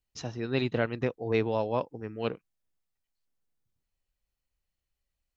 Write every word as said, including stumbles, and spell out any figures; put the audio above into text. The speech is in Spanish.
sensación de literalmente o bebo agua o me muero.